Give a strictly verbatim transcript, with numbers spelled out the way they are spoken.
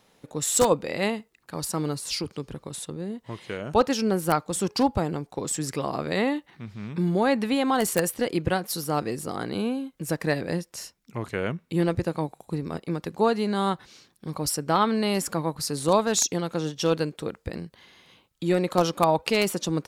preko sobe, kao samo nas šutnu preko sobe, okay. Potežu nas za kosu, čupaju nam kosu iz glave. Mm-hmm. Moje dvije male sestre i brat su zavezani za krevet. Okay. I ona pita kako ima, imate godina, kao sedamnaest, kao kako se zoveš, i ona kaže Jordan Turpin. I oni kažu kao, ok, sad ćemo